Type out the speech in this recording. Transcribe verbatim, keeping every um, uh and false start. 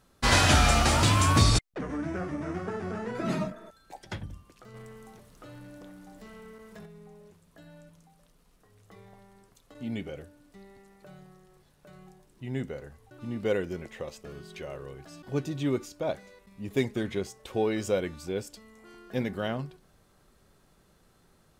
You knew better. You knew better. You knew better than to trust those gyroids. What did you expect? You think they're just toys that exist in the ground?